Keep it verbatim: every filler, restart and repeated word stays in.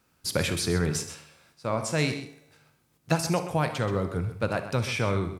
special series. So I'd say that's not quite Joe Rogan, but that does show